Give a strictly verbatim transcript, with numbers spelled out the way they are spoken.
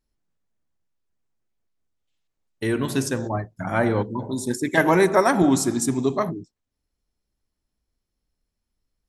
Eu não sei se é Muay Thai ou alguma coisa assim. Eu sei que agora ele está na Rússia, ele se mudou para a Rússia.